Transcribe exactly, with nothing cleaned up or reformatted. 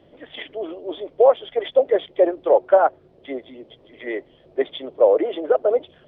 Esses, os, os impostos que eles estão querendo trocar de, de, de, de destino para a origem, exatamente